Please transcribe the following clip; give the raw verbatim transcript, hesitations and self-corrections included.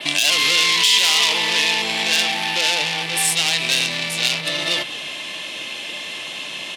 Heaven shall remember the silence and the